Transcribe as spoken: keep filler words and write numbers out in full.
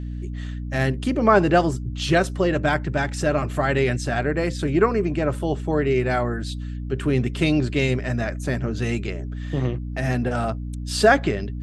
And keep in mind, the Devils just played a back-to-back set on Friday and Saturday, so you don't even get a full forty-eight hours between the Kings game and that San Jose game. Mm-hmm. And uh, second,